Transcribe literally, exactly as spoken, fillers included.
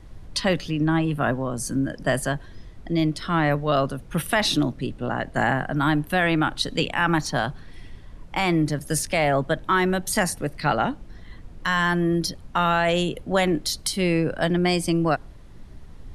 totally naive I was, and that there's a an entire world of professional people out there, and I'm very much at the amateur end of the scale, but I'm obsessed with colour. And I went to an amazing work